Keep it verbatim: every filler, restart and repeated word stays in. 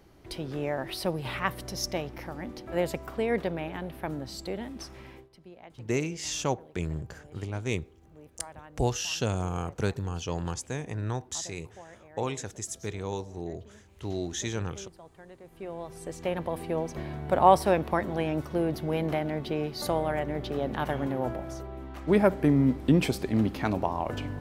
to year, so we have to stay current. There's a clear demand from the students to be educated. Day shopping, δηλαδή πώς uh, προετοιμαζόμαστε εν ώψη όλης αυτής της περίοδου του seasonal sustainable fuels, but also importantly includes wind energy, solar energy and other renewables. We have been interested in mechanobiology.